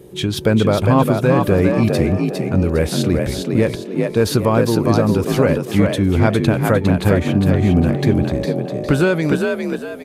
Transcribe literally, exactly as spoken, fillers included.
Teachers spend about half of their day eating and the rest sleeping, yet their survival is under threat due to habitat fragmentation and human activities. Preserving the